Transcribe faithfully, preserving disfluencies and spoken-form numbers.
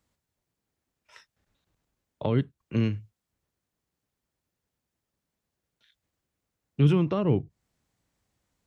어, 일- 음. 요즘은 따로